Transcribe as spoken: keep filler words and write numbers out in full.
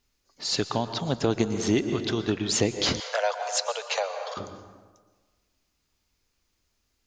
Ce canton est organisé autour de Luzec dans l'arrondissement de Cahors.